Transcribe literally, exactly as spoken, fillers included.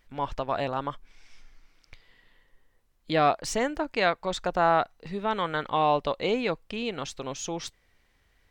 mahtava elämä. Ja sen takia, koska tämä hyvän onnen aalto ei ole kiinnostunut susta